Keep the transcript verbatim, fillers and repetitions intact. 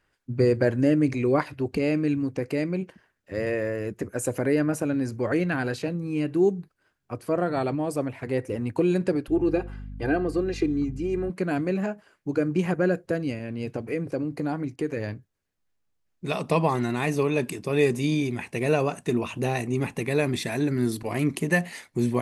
ببرنامج لوحده كامل متكامل. آه، تبقى سفرية مثلا اسبوعين علشان يدوب اتفرج على معظم الحاجات، لان كل اللي انت بتقوله ده يعني انا ما اظنش ان دي ممكن اعملها وجنبيها بلد تانية. يعني طب امتى ممكن اعمل كده يعني؟ لا طبعا، انا عايز اقول لك ايطاليا دي محتاجه لها وقت لوحدها، دي محتاجه لها مش اقل من اسبوعين كده.